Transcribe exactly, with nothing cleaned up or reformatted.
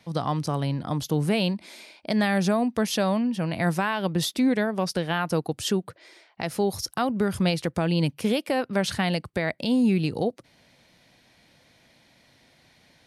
of de ambthal in Amstelveen. En naar zo'n persoon, zo'n ervaren bestuurder, was de raad ook op zoek. Hij volgt oud-burgemeester Pauline Krikke waarschijnlijk per één juli op.